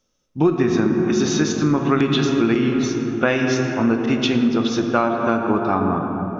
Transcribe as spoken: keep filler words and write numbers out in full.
Buddhism is a system of religious beliefs based on the teachings of Siddhartha Gautama.